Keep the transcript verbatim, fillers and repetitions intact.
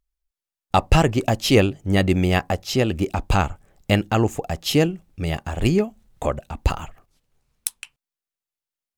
Apar gi achiel nyadi mia achiel gi apar en alufu achiel mia ariyo kod apar.